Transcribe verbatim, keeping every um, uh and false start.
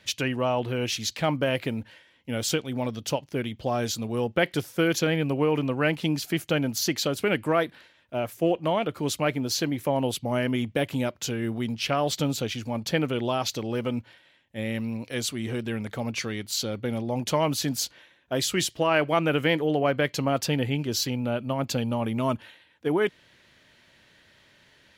derailed her. She's come back and, you know, certainly one of the top thirty players in the world. Back to thirteen in the world in the rankings, fifteen and six. So it's been a great uh, fortnight, of course, making the semi-finals Miami, backing up to win Charleston. So she's won ten of her last eleven. And as we heard there in the commentary, it's uh, been a long time since a Swiss player won that event, all the way back to Martina Hingis in uh, nineteen ninety-nine. There were